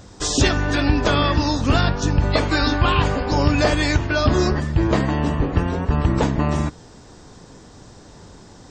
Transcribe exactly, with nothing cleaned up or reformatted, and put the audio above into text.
Shifting, double clutching, it feels right, gonna let it blow.